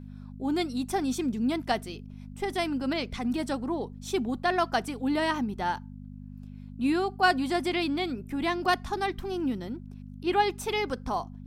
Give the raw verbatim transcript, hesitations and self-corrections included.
오는 이천이십육 년까지 최저임금을 단계적으로 십오 달러까지 올려야 합니다. 뉴욕과 뉴저지를 잇는 교량과 터널 통행료는 일월 칠일부터